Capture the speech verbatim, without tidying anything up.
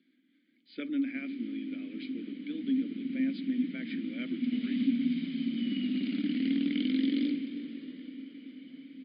Seven and a half million dollars for the building of an advanced manufacturing laboratory.